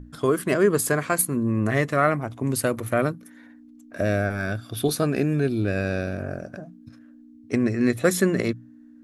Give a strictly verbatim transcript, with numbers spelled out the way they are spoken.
خوفني قوي، بس انا حاسس ان نهاية العالم هتكون بسببه فعلا. آه خصوصا ان ال آه، ان ان تحس ان